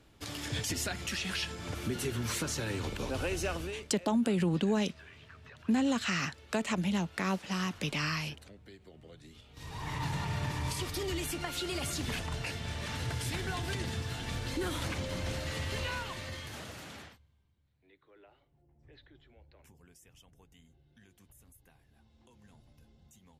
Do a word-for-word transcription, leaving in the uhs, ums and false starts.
C'est ça que tu cherches? Mettez-vous face à l'aéroport. Réservé. จะต้องไปรู้ด้วยนั่นแหละค่ะก็ทำให้เราก้าวพลาดไปได้ Surtout ne laissez pas filer la cible. Cible en vue. Non. Non. Nicolas, est-ce que tu m'entends? Pour le sergent Brody, le doute s'installe. Homeland, dimanche.